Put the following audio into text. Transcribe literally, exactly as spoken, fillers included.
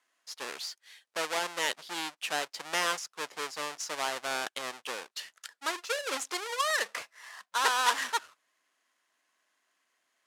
monsters. The one that he tried to mask with his own saliva and dirt. My genius didn't work. Uh,